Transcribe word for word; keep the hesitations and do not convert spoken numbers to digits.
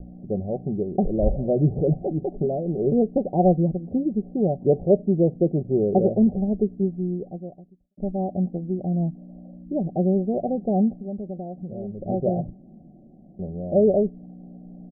über den Haufen gelaufen, weil die relativ klein ist. Richtig, aber sie hat riesig Schuhe. Ja, trotz dieser Stöckelschuhe. Also ja. unglaublich, wie sie, also als die Treppe war und so wie eine, ja, also so elegant runtergelaufen ja, ist. Also, ja. Ey, ey,